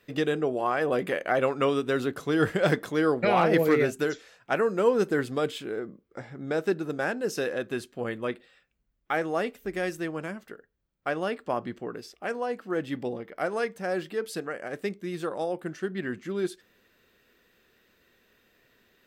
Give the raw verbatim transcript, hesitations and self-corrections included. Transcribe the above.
get into why. Like, I don't know that there's a clear, a clear why oh, well, for yeah. this. There, I don't know that there's much uh, method to the madness at, at this point. Like, I like the guys they went after. I like Bobby Portis. I like Reggie Bullock. I like Taj Gibson. Right? I think these are all contributors. Julius.